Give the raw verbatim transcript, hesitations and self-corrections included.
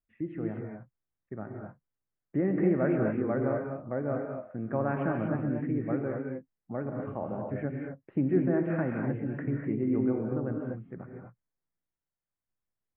需求呀，对吧？别人可以玩手机，玩个玩个很高大上的，但是你可以玩个玩个不好的，就是品质虽然差一点，但是你可以解决有个无的问题，对吧？